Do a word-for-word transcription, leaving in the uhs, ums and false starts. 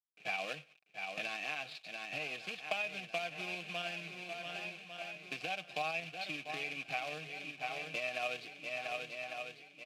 Tower, tower. And I asked, and I, hey, is this five and five rule of mine, mine, mine, does that apply to creating power? And I was, and I was, and I was.